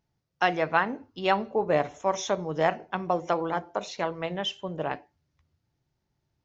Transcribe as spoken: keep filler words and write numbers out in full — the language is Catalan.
A llevant hi ha un cobert força modern amb el teulat parcialment esfondrat.